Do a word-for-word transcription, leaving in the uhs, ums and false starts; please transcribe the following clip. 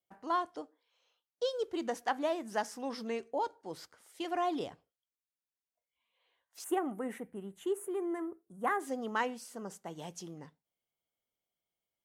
зарплату и не предоставляет заслуженный отпуск в феврале. Всем вышеперечисленным я занимаюсь самостоятельно.